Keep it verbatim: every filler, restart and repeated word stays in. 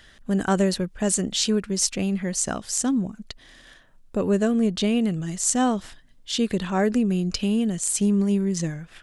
When others were present, she would restrain herself somewhat, but with only Jane and myself, she could hardly maintain a seemly reserve.